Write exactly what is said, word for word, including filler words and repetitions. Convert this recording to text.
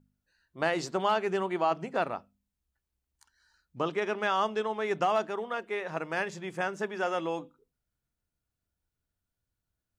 मैं इज्तिमा के दिनों की बात नहीं कर रहा, बल्कि अगर मैं आम दिनों में यह दावा करूं ना कि हरमैन शरीफैन से भी ज्यादा लोग